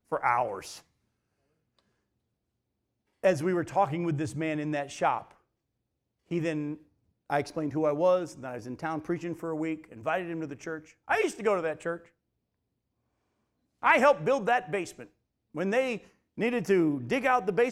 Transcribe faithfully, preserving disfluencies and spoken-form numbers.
for hours. As we were talking with this man in that shop, he then, I explained who I was, and that I was in town preaching for a week, invited him to the church. I used to go to that church. I helped build that basement. When they needed to dig out the basement,